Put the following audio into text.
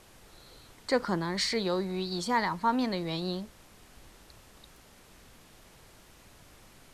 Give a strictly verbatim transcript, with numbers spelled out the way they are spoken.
这可能是由于以下两方面的原因。